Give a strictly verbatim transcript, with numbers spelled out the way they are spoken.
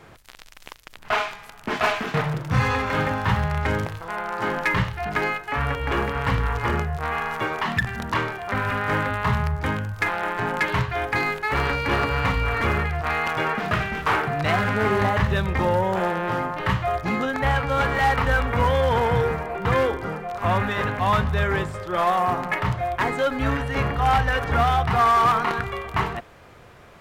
As the music all a drug on.